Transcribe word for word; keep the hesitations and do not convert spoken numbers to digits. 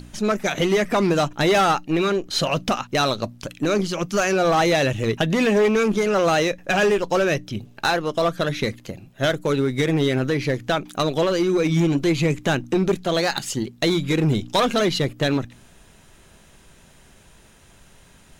marka xilliya kamida ayaa niman socoto ah yaa la qabtay nimankii socotada in la laayaa la rabay hadii la rabay nimankii in la laayo waxa la qolobaatiin arba qolo kala sheegteen heerkoodu way garanayeen haday sheegtaan ama qolada iyagu ay yihiin haday sheegtaan in birta laga asli ay garanayeen qolo kala sheegtaan marka